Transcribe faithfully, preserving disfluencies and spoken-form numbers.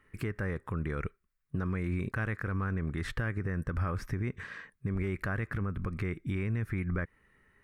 ನಿಕೇತಾ ಯಕ್ಕುಂಡಿಯವರು. ನಮ್ಮ ಈ ಕಾರ್ಯಕ್ರಮ ನಿಮಗೆ ಇಷ್ಟ ಆಗಿದೆ ಅಂತ ಭಾವಿಸ್ತೀವಿ. ನಿಮಗೆ ಈ ಕಾರ್ಯಕ್ರಮದ ಬಗ್ಗೆ ಏನೇ ಫೀಡ್ಬ್ಯಾಕ್